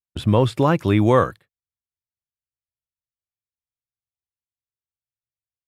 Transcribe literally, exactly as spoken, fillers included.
most likely work.